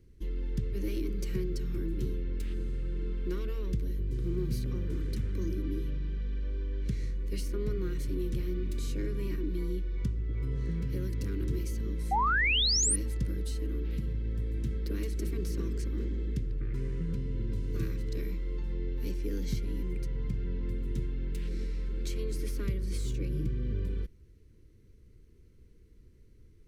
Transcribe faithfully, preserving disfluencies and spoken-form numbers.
Or they intend to harm me. Not all, but almost all want to bully me. There's someone laughing again, surely at me. I look down at myself. Do I have bird shit on me? Do I have different socks on? Laughter. I feel ashamed. Change the side of the street.